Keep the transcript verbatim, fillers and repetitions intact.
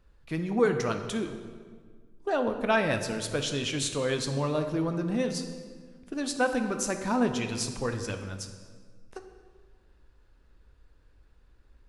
Can you were drunk too? Well, what could I answer, especially as your story is a more likely one than his? For there's nothing but psychology to support his evidence.